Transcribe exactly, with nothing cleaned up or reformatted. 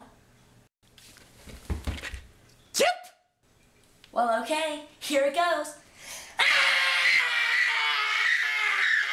Chip! Well, okay, here it goes.